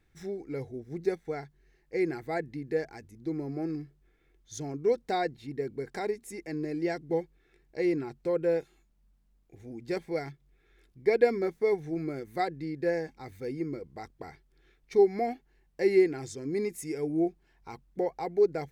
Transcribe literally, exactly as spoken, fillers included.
ʋu le hoʋudzeƒea eye nava ɖi ɖe adidomemɔnu. Zɔ ɖo ta dziɖegbekaɖiti enelia gbɔ eye nàtɔ ɖe ʋudzeƒea. Ge ɖe me ƒe ʋu me va ɖi ɖe aveyi me bakpa. Tso mɔ eye nàzɔ miniti ewo akpɔ aboda